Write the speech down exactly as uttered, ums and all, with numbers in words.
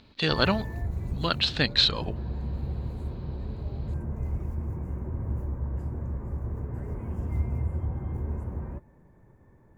Still, I don't much think so.